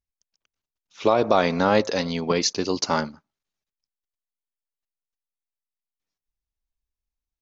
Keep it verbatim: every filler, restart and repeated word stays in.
Fly by night and you waste little time.